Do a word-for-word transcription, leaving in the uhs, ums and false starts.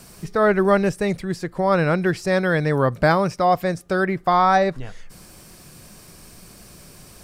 He started to run this thing through Saquon and under center, and they were a balanced offense, thirty-five. Yeah.